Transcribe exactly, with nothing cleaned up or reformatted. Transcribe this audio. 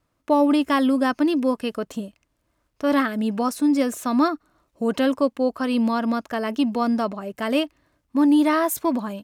पौडीका लुगा पनि बोकेको थिएँ तर हामी बसुन्जेलसम्म होटलको पोखरी मर्मतका लागि बन्द भएकाले म निराश पो भएँ।